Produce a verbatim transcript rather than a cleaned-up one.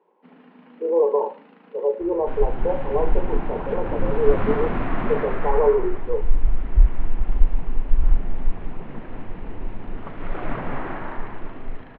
Digo no, retia la platja a l'altre costat de la cadena de fum que tancava l'horitzó.